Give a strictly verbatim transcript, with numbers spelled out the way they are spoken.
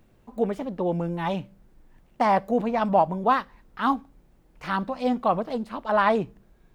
กูไม่ใช่เป็นตัวมึงไงแต่กูพยายามบอกมึงว่าเอ้าถามตัวเองก่อนว่าตัวเองชอบอะไร